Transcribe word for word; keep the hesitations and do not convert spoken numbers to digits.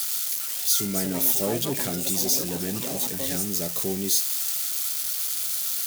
Zu meiner Freude kam dieses Element auch in Herrn Sacconis